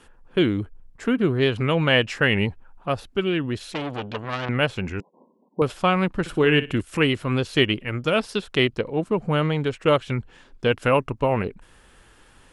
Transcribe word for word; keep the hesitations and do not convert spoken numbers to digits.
who, true to his nomad training, hospitably received the divine messengers, was finally persuaded to flee from the city and thus escape the overwhelming destruction that fell upon it.